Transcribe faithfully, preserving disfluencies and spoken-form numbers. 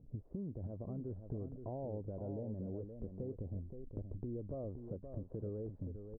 He seemed to have understood all that Olenin wished to say to him, but to be above such consideration.